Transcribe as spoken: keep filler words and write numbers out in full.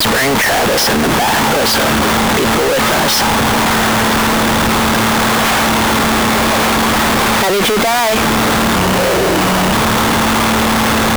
Spring Travis in the back was uh, people with us. How did you die?